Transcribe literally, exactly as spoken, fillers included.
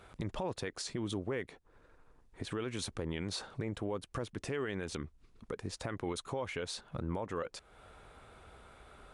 In politics, he was a Whig. His religious opinions leaned towards Presbyterianism, but his temper was cautious and moderate.